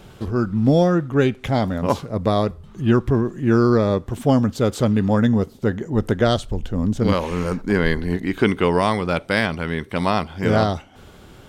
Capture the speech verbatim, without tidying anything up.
I've heard more great comments oh. about your per, your uh, performance that Sunday morning with the with the gospel tunes. And well, I mean, you couldn't go wrong with that band. I mean, come on. You yeah. know.